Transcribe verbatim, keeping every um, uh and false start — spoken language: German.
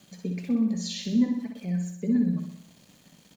Entwicklung des Schienenverkehrs Binnenmarkt.